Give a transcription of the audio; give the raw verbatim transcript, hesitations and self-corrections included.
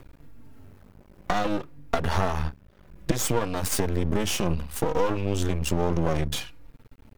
Al-Adha. This one a celebration for all Muslims worldwide.